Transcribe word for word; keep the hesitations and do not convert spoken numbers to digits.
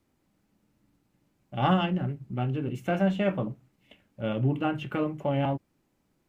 Aa, aynen. Bence de. İstersen şey yapalım. Ee, buradan çıkalım Konyaaltı